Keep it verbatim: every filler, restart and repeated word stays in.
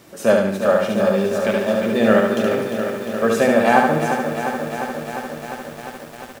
set of instruction that is going to interrupt the dream. First thing that happens,